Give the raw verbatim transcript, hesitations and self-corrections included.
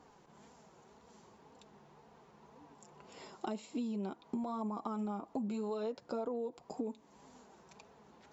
афина мама она убивает коробку